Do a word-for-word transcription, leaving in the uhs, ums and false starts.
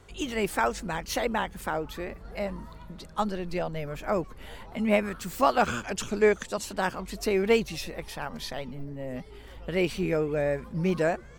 iedereen fouten maakt. Zij maken fouten en de andere deelnemers ook. En nu hebben we toevallig het geluk dat vandaag ook de theoretische examens zijn in uh, regio uh, Midden.